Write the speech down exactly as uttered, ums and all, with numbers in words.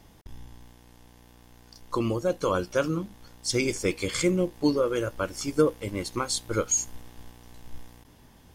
Como dato alterno, se dice que Geno pudo haber aparecido en Smash Bros.